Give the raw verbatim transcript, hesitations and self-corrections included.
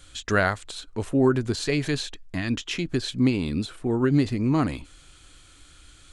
Drafts afford the safest and cheapest means for remitting money.